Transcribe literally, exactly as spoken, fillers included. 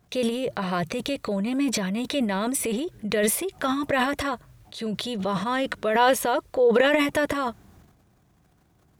के लिए अहाते के कोने में जाने के नाम से ही डर से कांप रहा था, क्योंकि वहाँ एक बड़ा सा कोबरा रहता था।